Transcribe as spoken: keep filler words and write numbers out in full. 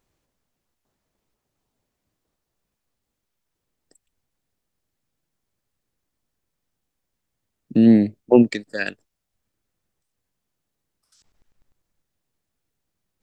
امم ممكن فعلا.